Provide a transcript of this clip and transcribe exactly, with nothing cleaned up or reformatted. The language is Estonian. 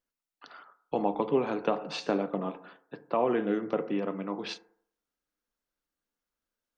Oma kodulehel teatas telekanal, et taoline ümberpiiramine augustis